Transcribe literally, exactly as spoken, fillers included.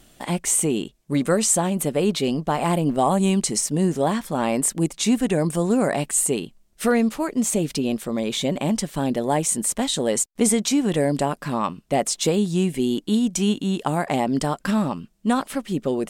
X C. Reverse signs of aging by adding volume to smooth laugh lines with Juvederm Volure X C. For important safety information and to find a licensed specialist, visit Juvederm dot com. That's J U V E D E R M dot com. Not for people with